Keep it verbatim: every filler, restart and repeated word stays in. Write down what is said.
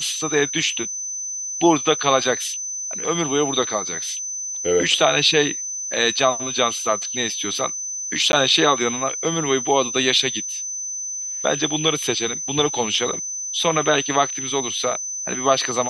sıraya düştün. Burada kalacaksın. Hani ömür boyu burada kalacaksın. Üç Evet. tane şey e, canlı cansız artık ne istiyorsan. Üç tane şey al yanına. Ömür boyu bu adada yaşa git. Bence bunları seçelim. Bunları konuşalım. Sonra belki vaktimiz olursa hani bir başka zaman